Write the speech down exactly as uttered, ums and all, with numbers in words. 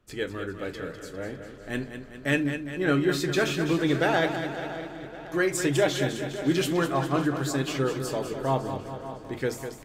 to get murdered by turrets, right? And, and, and you know, your suggestion of moving it back, great suggestion. We just weren't one hundred percent sure it would solve the problem because